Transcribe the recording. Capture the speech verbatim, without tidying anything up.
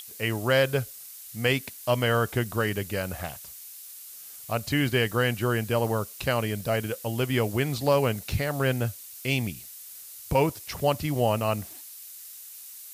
a red Make America Great Again hat. On Tuesday, a grand jury in Delaware County indicted Olivia Winslow and Cameron Amy, both twenty-one, on